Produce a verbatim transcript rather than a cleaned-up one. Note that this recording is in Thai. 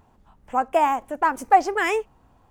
เพราะแกจะตามฉันไปใช่ไหม